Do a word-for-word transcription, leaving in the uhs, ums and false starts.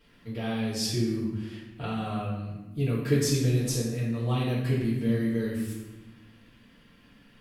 Guys who, um, you know, could see minutes and, and the lineup could be very, very